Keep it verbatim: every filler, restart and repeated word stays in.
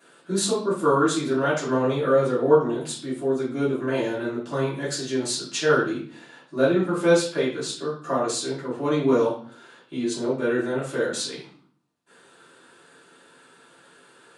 Whoso prefers either matrimony or other ordinance before the good of man and the plain exigence of charity, let him profess Papist or Protestant or what he will, he is no better than a Pharisee.